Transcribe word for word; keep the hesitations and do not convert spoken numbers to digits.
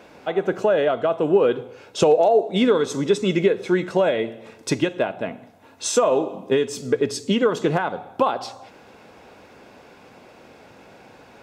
I get the clay, I've got the wood, so all either of us, we just need to get three clay to get that thing. So it's, it's either of us could have it, but